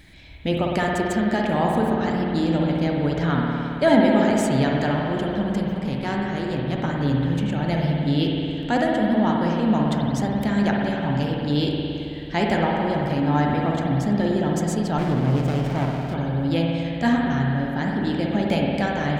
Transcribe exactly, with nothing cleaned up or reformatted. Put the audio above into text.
美國間接參加咗恢復核協議努力嘅會談，因為美國喺時任特朗普總統政府期間喺二零一八年退出咗呢個協議。拜登總統話佢希望重新加入呢項嘅協議。喺特朗普任期內，美國重新對伊朗實施咗嚴厲嘅制裁，作為回應，德黑蘭違反協議嘅規定，加大